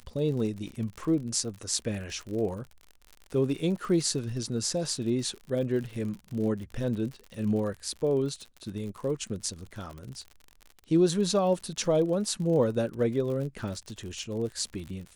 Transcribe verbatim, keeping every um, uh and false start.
plainly the imprudence of the Spanish War, though the increase of his necessities rendered him more dependent and more exposed to the encroachments of the Commons, he was resolved to try once more that regular and constitutional expedient